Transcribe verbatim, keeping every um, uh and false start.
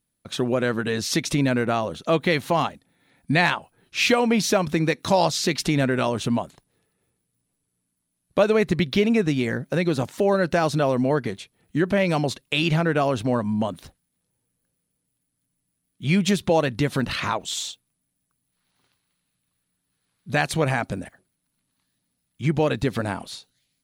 or whatever it is, sixteen hundred dollars. Okay, fine. Now, show me something that costs sixteen hundred dollars a month. By the way, at the beginning of the year, I think it was a four hundred thousand dollars mortgage. You're paying almost eight hundred dollars more a month. You just bought a different house. That's what happened there. You bought a different house.